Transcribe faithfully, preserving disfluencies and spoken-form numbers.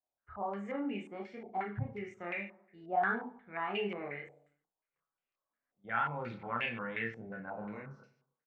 composer, musician, and producer Jan Reinders. Jan was born and raised in the Netherlands